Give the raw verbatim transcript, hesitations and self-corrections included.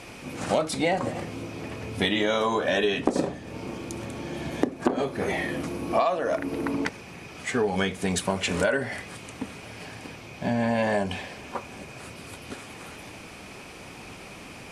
Once again, video edit. Okay, pause her up. Sure will make things function better. And